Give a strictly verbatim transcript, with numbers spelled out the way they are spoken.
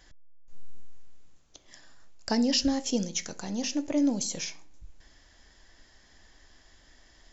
конечно афиночка конечно приносишь